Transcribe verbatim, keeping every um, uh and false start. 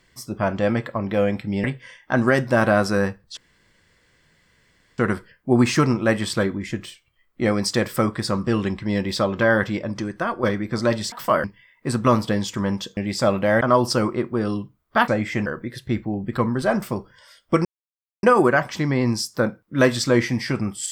the pandemic ongoing community, and read that as a sort of, well, we shouldn't legislate, we should, you know, instead focus on building community solidarity and do it that way, because legislation is a blunt instrument of community solidarity, and also it will backslation because people will become resentful. But no, it actually means that legislation shouldn't